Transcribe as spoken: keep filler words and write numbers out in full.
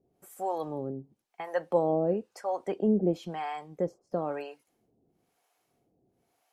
full moon, and the boy told the Englishman the story.